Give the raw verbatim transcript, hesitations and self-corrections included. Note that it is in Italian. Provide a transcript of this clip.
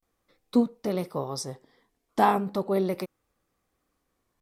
Tutte le cose, tanto quelle che